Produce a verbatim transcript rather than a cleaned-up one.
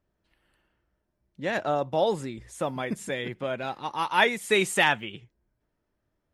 Yeah, uh, ballsy, some might say, but uh, I, I say savvy.